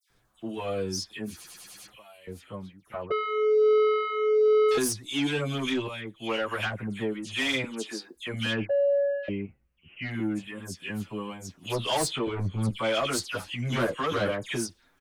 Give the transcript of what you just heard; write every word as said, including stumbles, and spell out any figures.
was in from probably. Because even a movie like Whatever Happened to Baby Jane, which is immeasurably huge in its influence, was also influenced by other stuff. You can go right, further right. back because